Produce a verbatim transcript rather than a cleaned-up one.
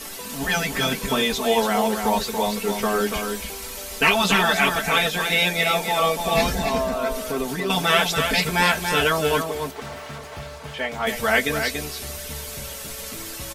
really good plays all around across the Guangzhou Charge. That was our appetizer game, you know, quote unquote, uh, for the real match, the big match that everyone... Shanghai Dragons.